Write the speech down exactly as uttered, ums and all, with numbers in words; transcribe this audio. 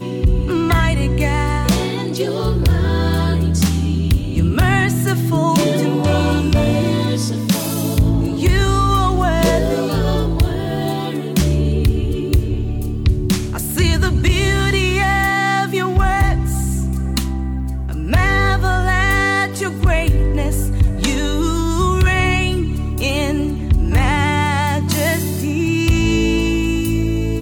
mighty God, and you're mighty. You're merciful you to are me. Merciful. You are worthy. You are worthy. I see the beauty of your works. I marvel at your greatness. You reign in